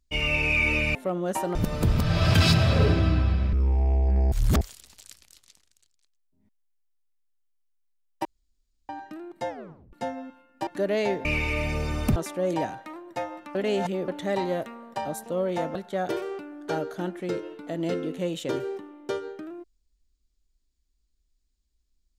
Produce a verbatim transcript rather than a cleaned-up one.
From Western. Good day, Australia. Today here to tell you a story about our country and education.